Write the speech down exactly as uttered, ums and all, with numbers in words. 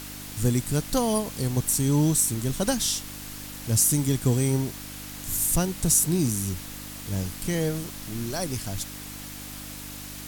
ולקראתו הם הוציאו סינגל חדש. לסינגל קוראים פנטסניז. להרכב אולי ניחשת.